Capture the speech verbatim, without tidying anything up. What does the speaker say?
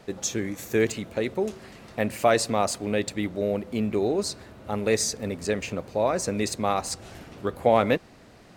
To thirty people, and face masks will need to be worn indoors unless an exemption applies, and this mask requirement